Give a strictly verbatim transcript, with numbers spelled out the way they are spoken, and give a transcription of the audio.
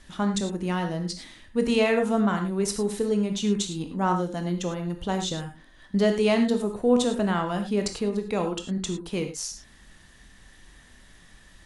hunt over the island with the air of a man who is fulfilling a duty rather than enjoying a pleasure, and at the end of a quarter of an hour he had killed a goat and two kids.